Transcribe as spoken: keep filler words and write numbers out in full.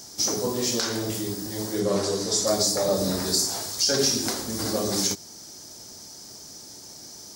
Przy podniesieniu ręki. Dziękuję bardzo. Kto z Państwa radnych jest przeciw? Dziękuję bardzo.